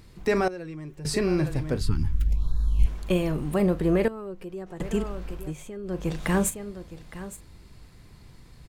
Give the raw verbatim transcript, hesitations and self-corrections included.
tema de la alimentación en estas personas? Eh, bueno, primero quería partir diciendo que el cáncer, que el cáncer